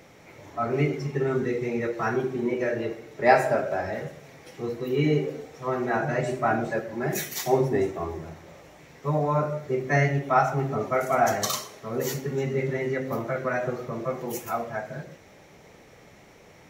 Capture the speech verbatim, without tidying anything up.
अगले चित्र में हम देखेंगे जब पानी पीने का जो प्रयास करता है तो उसको ये समझ में आता है कि पानी तक मैं पहुँच नहीं पाऊँगा, तो वह देखता है कि पास में कंकड़ पड़ा है। तो अगले चित्र में देख रहे हैं जब कंकड़ पड़ा है तो उस कंकड़ को उठा उठा कर